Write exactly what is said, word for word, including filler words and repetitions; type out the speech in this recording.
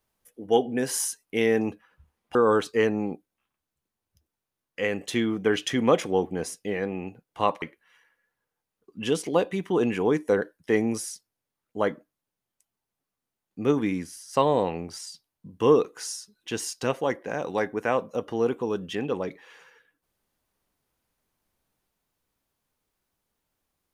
wokeness in or in and too there's too much wokeness in pop. Like, just let people enjoy their things like movies, songs, books, just stuff like that, like without a political agenda. Like